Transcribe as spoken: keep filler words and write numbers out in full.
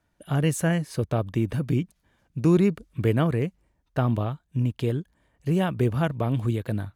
ᱟᱨᱮᱥᱟᱭ ᱥᱚᱛᱟᱵᱫᱤ ᱫᱷᱟᱹᱵᱤᱡ ᱫᱩᱨᱤᱵᱽ ᱵᱮᱱᱟᱣᱨᱮ ᱛᱟᱸᱵᱟ, ᱱᱤᱠᱮᱞ ᱨᱮᱭᱟᱜ ᱵᱮᱵᱷᱟᱨ ᱵᱟᱝ ᱦᱩᱭ ᱟᱠᱟᱱᱟ ᱾